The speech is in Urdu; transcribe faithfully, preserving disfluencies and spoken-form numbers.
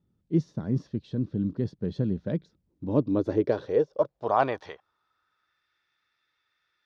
اس سائنس فکشن فلم کے اسپیشل ایفیکٹس بہت مضحکہ خیز اور پرانے تھے۔